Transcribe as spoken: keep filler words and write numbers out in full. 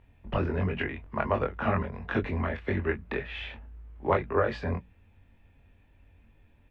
Pleasant imagery. My mother, Carmen, cooking my favorite dish. White rice and